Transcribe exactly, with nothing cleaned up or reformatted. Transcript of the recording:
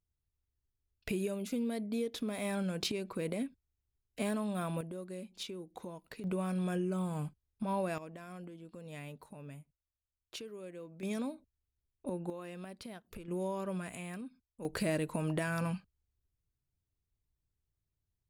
Pi yomcwiny madit ma eno tye kwede, en ongamo doge ci okok ki dwon malongo ma oweko dano ducu guniang i kome. Ci rwode obino ogoye matek pi lworo ma en oketo i kom dano.